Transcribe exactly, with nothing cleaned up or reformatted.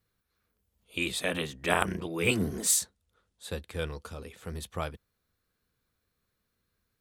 "He said his damned wings," said Colonel Cully from his private